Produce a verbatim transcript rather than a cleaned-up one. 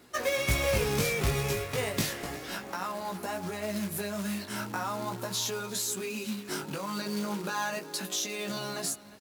Sugar sweet, don't let nobody touch it unless